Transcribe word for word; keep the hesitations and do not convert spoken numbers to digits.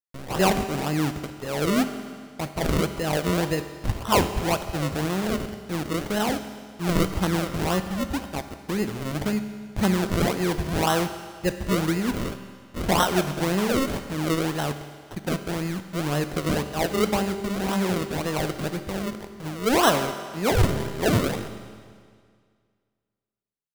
Delta, I mean Billy, I probably felt more that how what can bring in Israel, you would come out to life, you could stop the freedom, you could come out to what you would allow the police, fight with brains, and really allow to go for you, you know, if there was elderly by your people out here, or body all the everything. Well, you're, you're,